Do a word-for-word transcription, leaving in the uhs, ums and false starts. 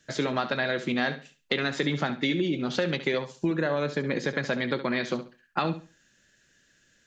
casi lo matan a él al final. Era una serie infantil y no sé, me quedó full grabado ese, ese pensamiento con eso. Aunque